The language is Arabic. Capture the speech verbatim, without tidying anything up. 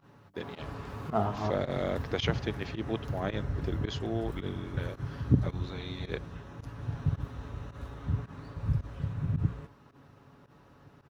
الدنيا. آه. فاكتشفت ان في بوت معين بتلبسه لل او زي